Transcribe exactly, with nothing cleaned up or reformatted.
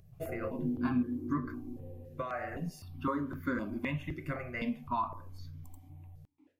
Caulfield and Brooke Byers joined the firm, eventually becoming named partners.